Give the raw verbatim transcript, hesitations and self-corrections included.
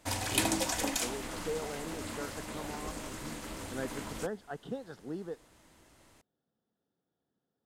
tail end is starting to come off. And I just, I can't just leave it